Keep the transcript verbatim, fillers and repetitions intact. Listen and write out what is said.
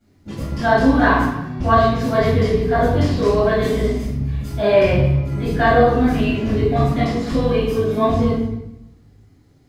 rasurado. Eu acho que isso vai depender de cada pessoa, vai depender é, de cada organismo, de quanto tempo os folículos vão ser